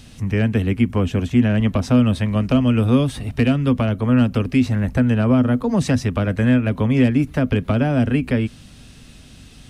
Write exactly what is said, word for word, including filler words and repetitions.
integrantes del equipo de Georgina el año pasado, nos encontramos los dos esperando para comer una tortilla en el stand de la barra. ¿Cómo se hace para tener la comida lista, preparada, rica y...?